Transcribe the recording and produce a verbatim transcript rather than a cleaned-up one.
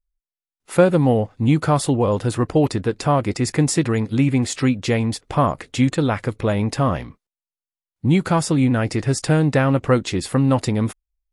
Furthermore, Newcastle World has reported that Targett is considering leaving Street James Park due to lack of playing time. Newcastle United has turned down approaches from Nottingham